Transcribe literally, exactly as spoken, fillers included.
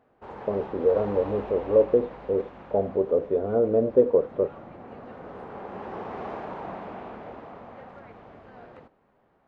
considerando muchos bloques, es computacionalmente costoso.